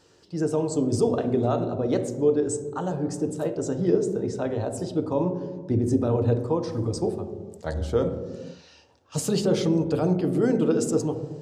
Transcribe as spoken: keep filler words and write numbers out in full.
Dieser Song ist sowieso eingeladen, aber jetzt wurde es allerhöchste Zeit, dass er hier ist, denn ich sage herzlich willkommen, B B C Bayreuth Head Coach Lukas Hofer. Dankeschön. Hast du dich da schon dran gewöhnt oder ist das noch